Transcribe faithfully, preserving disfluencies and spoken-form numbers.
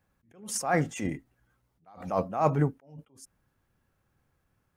pelo site w w w ponto